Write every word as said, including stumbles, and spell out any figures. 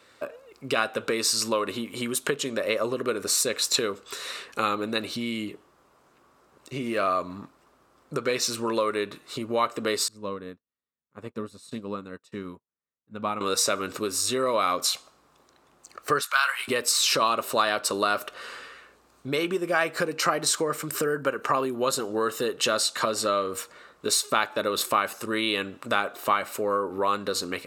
got the bases loaded. He he was pitching the eight, a little bit of the sixth too, um, and then he he um, the bases were loaded. He walked the bases loaded. I think there was a single in there too. In the bottom of the seventh with zero outs. First batter, he gets Shaw to fly out to left. Maybe the guy could have tried to score from third, but it probably wasn't worth it just because of this fact that it was five three and that five four run doesn't make